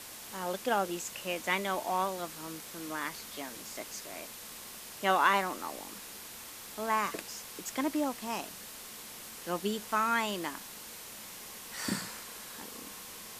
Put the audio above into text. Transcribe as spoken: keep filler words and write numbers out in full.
Wow, look at all these kids. I know all of them from last gym, sixth grade. Yo, I don't know them. Relax. It's gonna be okay. You'll be fine.